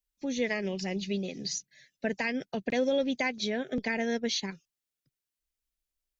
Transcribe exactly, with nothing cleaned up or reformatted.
pujaran els anys vinents, per tant el preu de l'habitatge encara ha de baixar.